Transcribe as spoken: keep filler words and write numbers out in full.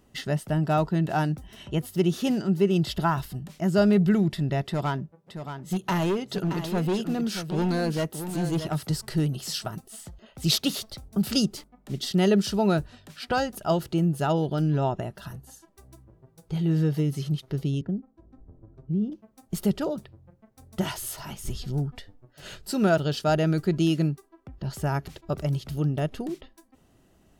Schwestern gaukelnd an. Jetzt will ich hin und will ihn strafen. Er soll mir bluten, der Tyrann. Tyrann. Sie eilt und mit verwegenem Sprunge setzt sie sich auf des Königs Schwanz. Sie sticht und flieht mit schnellem Schwunge, stolz auf den sauren Lorbeerkranz. Der Löwe will sich nicht bewegen. Wie? Ist er tot? Das heiß ich Wut. Zu mörderisch war der Mücke Degen. Doch sagt, ob er nicht Wunder tut?